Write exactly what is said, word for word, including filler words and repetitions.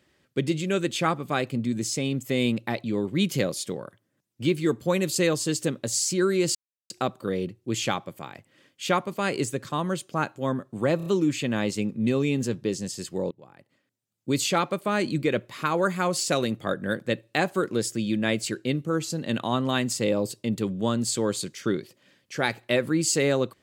But did you know that Shopify can do the same thing at your retail store? Give your point of sale system a serious upgrade with Shopify. Shopify is the commerce platform revolutionizing millions of businesses worldwide. With Shopify, you get a powerhouse selling partner that effortlessly unites your in-person and online sales into one source of truth. Track every sale